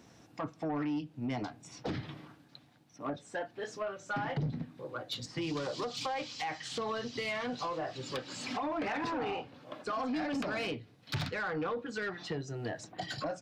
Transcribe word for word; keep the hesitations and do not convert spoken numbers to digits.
for forty minutes. So let's set this one aside. We'll let you see what it looks like. Excellent, Dan. Oh, that just looks... Oh, yeah. Actually, it's all human Excellent. grade. There are no preservatives in this. That's